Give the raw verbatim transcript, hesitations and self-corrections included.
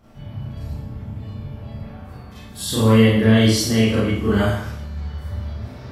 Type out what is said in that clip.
So ayan guys, naikabit ko na.